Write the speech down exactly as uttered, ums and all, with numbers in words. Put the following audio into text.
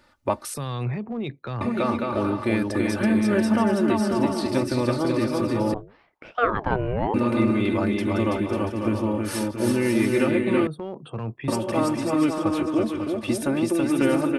막상 해 보니까 그러니까 어 요게 되게 삶을 살아가는 데 있어서 직장 생활을 하는 데 있어서 필요하다는 느낌이 많이 들더라고요. 그래서 오늘 얘기를 해 보면서 저랑 비슷한 생각을 가지고 비슷한 비슷한 일을 하는